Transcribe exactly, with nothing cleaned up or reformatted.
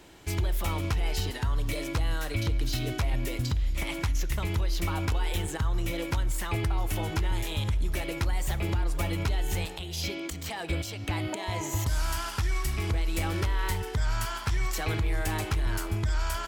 Spliff on passion, I only gets down with a chick if she a bad bitch. So come push my buttons, I only hit it once, I don't call for nothing. You got a glass, every bottle's by the dozen. Ain't shit to tell, your chick got does. Ready or not, tell a mirror I come.